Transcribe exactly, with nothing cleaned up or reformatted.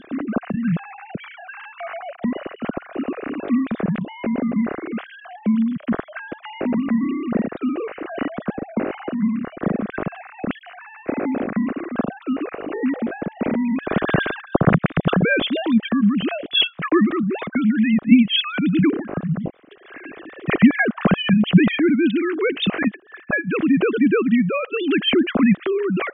w w w dot elixir twenty-four dot